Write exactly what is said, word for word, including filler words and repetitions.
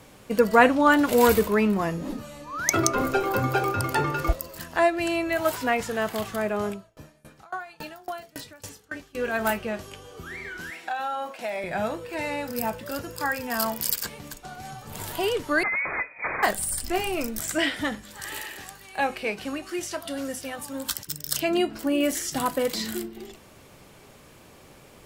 The red one or the green one? I mean, it looks nice enough. I'll try it on. Alright, you know what? This dress is pretty cute. I like it. Okay, okay. We have to go to the party now. Hey, Brie. Yes, thanks. Okay, can we please stop doing this dance move? Can you please stop it?